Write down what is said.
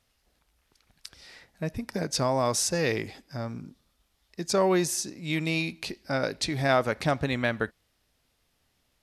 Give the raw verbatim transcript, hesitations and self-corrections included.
And I think that's all I'll say. Um, it's always unique uh, to have a company member